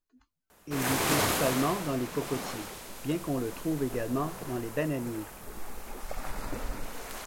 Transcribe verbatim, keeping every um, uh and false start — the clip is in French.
Et il est principalement dans les cocotiers, bien qu'on le trouve également dans les bananiers.